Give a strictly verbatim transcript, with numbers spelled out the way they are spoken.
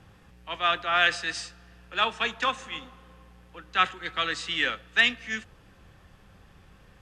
of our diocese, o lau faitofi o tatu ekalesia. Thank you.